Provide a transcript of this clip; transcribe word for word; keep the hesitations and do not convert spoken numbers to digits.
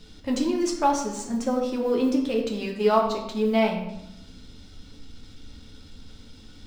Continue this process until he will indicate to you the object you name.